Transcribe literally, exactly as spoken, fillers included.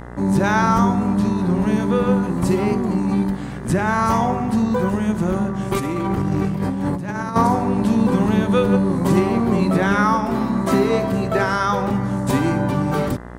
Down to the river, take me. Down to the river, take me. Down to the river, take me down. Take me down, take me.